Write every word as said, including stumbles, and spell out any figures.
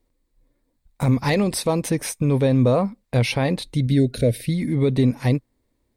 Am einundzwanzigsten November erscheint die Biografie über den ein